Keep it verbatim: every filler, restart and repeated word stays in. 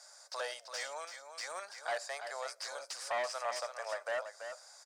played Dune, Dune, I think it was Dune two thousand or something like that.